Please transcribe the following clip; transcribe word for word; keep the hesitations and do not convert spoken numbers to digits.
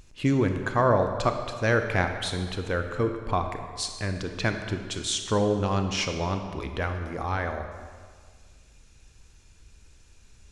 Hugh and Carl tucked their caps into their coat pockets and attempted to stroll nonchalantly down the aisle.